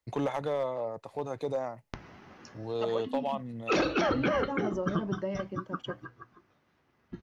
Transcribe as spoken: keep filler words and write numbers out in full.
كل حاجة تاخدها كده يعني. طب قولي، وطبعا. احكي لي كده على ظاهرة بتضايقك انت بشكل.